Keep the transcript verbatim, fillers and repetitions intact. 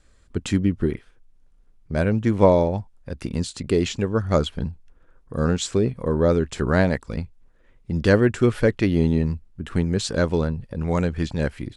But to be brief, Madame Duval, at the instigation of her husband, earnestly, or rather tyrannically, endeavored to effect a union between Miss Evelyn and one of his nephews.